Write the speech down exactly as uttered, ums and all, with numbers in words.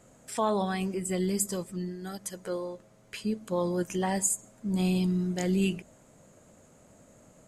Following is a list of notable people with last name Balig.